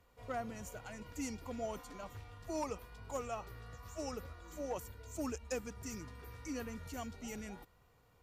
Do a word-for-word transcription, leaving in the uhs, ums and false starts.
Prime Minister and his team come out in a full color, full force, full everything in the campaigning.